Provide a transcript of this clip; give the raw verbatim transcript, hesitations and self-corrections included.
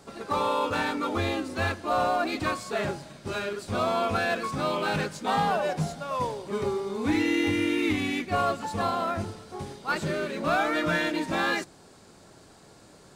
The cold and the winds that blow, he just says, let it snow, let it snow, let it snow. Let it snow. Ooh-wee goes the storm. Why should he worry when he's nice?